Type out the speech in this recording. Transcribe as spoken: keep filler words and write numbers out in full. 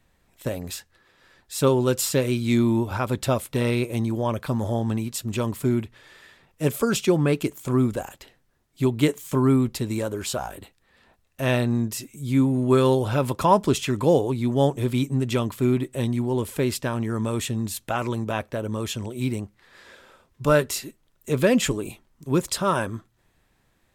things. So let's say you have a tough day and you want to come home and eat some junk food. At first, you'll make it through that. You'll get through to the other side. And you will have accomplished your goal. You won't have eaten the junk food and you will have faced down your emotions, battling back that emotional eating. But eventually, with time,